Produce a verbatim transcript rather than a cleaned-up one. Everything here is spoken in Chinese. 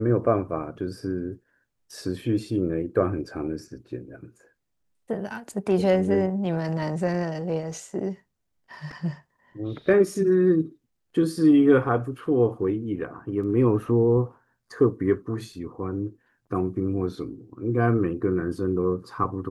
没有办法就是持续性的一段很长的时间这样子。是啊，这的确是你们男生的劣势。嗯，但是就是一个还不错的回忆啦，也没有说特别不喜欢当兵或什么，应该每个男生都差不多